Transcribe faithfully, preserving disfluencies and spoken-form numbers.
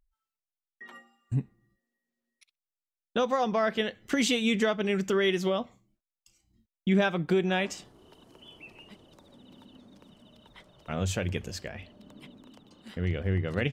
No problem, Barkin. Appreciate you dropping in with the raid as well. You have a good night. Alright, let's try to get this guy. Here we go, here we go. Ready?